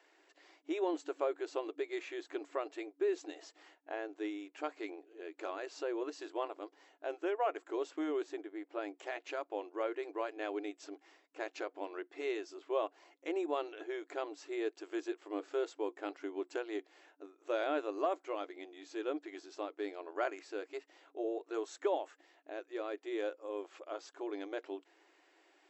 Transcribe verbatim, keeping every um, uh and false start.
He wants to focus on the big issues confronting business, and the trucking uh, guys say, well, this is one of them. And they're right, of course. We always seem to be playing catch-up on roading. Right now we need some catch-up on repairs as well. Anyone who comes here to visit from a first world country will tell you they either love driving in New Zealand because it's like being on a rally circuit, or they'll scoff at the idea of us calling a metal